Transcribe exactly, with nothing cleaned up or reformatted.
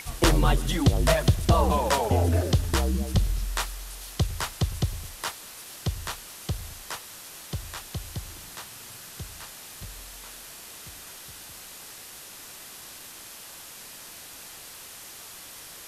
in my U F O.